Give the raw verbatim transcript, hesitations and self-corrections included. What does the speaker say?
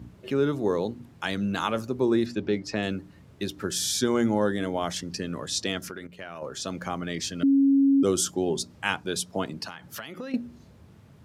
speculative world. I am not of the belief the Big Ten is pursuing Oregon and Washington or Stanford and Cal or some combination of those schools at this point in time. Frankly,